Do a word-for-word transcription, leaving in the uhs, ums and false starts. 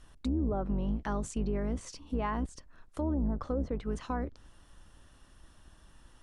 "Do you love me, Elsie dearest?" he asked, folding her closer to his heart.